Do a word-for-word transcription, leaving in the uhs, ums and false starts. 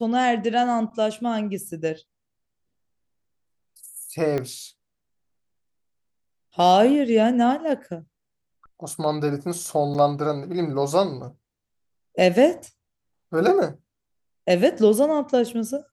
sona erdiren antlaşma hangisidir? Sevr. Hayır ya, ne alaka? Osmanlı Devleti'ni sonlandıran, ne bileyim, Lozan mı? Evet. Öyle mi? Evet, Lozan Antlaşması.